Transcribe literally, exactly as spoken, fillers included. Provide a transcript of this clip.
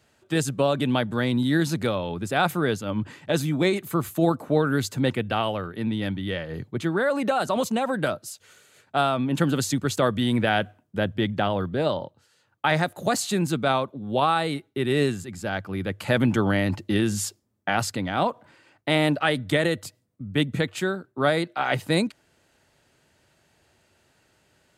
this bug in my brain years ago, this aphorism, as we wait for four quarters to make a dollar in the N B A, which it rarely does, almost never does, um, in terms of a superstar being that that big dollar bill. I have questions about why it is exactly that Kevin Durant is asking out. And I get it big picture, right? I think.